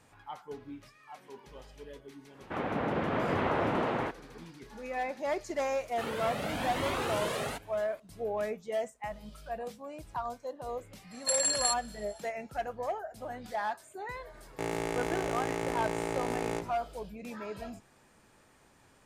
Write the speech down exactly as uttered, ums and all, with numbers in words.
Afrobeats, Afro Plus, whatever you want to do. We are here today in lovely Denver for gorgeous and incredibly talented host, the Lady Londa, the incredible Glenn Jackson. We're really honored to have so many powerful beauty mavens